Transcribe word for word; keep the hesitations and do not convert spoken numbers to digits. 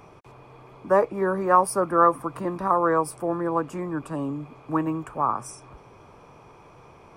That year he also drove for Ken Tyrrell's Formula Junior team, winning twice.